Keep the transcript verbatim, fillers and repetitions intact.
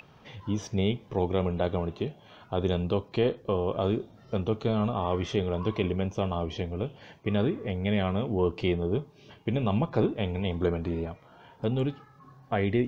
ഈ snake programme ഉണ്ടാക്കാൻ വേണ്ടിയിട്ട് അതിനെന്തൊക്കെ അത് എന്തൊക്കെയാണ് ആവശ്യങ്ങൾ, എന്തൊക്കെ എലിമെൻറ്റ്സാണ് ആവശ്യങ്ങൾ, പിന്നെ അത് എങ്ങനെയാണ് വർക്ക് ചെയ്യുന്നത്, പിന്നെ നമുക്കത് എങ്ങനെ ഇംപ്ലിമെൻറ്റ് ചെയ്യാം എന്നൊരു ഐഡിയ